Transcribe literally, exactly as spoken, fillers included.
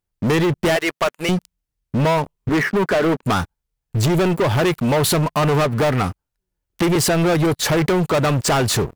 मेरी प्यारी पत्नी, म विष्णुका रूपमा जीवनको हरेक मौसम अनुभव गर्न तिमीसँग यो छैटौं कदम चाल्छु।